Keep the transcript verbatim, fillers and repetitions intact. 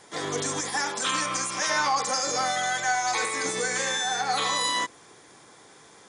Or do we have to live this hell to learn how this is well?